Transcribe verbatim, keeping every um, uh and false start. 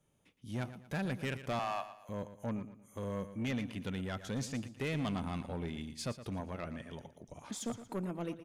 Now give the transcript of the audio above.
Ja tällä kertaa on o, mielenkiintoinen jakso. Ensinnäkin teemanahan oli sattumanvarainen elokuva. Sokkona valittiin